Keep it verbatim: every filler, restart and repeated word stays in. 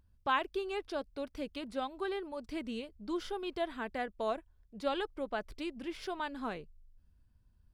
পার্কিংয়ের চত্বর থেকে জঙ্গলের মধ্যে দিয়ে দুশো মিটার হাঁটার পর জলপ্রপাতটি দৃশ্যমান হয়।